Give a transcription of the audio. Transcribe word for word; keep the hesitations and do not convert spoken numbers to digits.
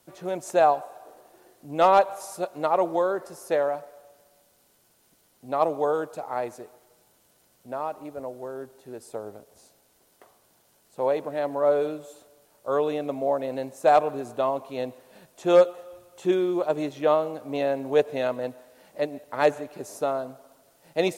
to himself, not, not a word to Sarah, not a word to Isaac, not even a word to his servants. So Abraham rose early in the morning and saddled his donkey and took two of his young men with him and, and Isaac his son. And he